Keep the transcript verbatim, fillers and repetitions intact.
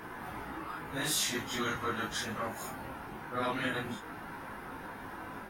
His scheduled production of Romulans